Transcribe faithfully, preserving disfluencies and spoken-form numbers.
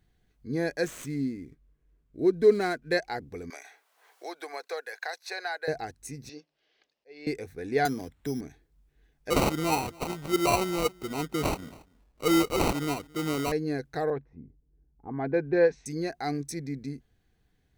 nye esi wodona ɖe agble me. Wo dometɔ ɖeka tsena ɖe ati dzi eye evelia nɔ tome. Esi nɔ ati dzi la nye tomatosi eye esi nɔ tome la nye karɔti, amadede si nye aŋutiɖiɖi.